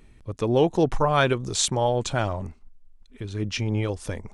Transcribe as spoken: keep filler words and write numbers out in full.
But the local pride of the small town is a genial thing.